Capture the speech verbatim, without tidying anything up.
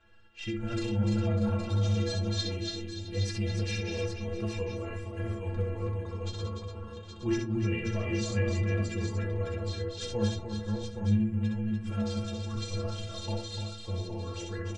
She passed along the mountains facing the sea, and scanned the shore, the floatway, and the open road across the road, which illuminated by a slanting past to a great whitehouse, sparkled, formed new facets of crystallized salt from the water sprayed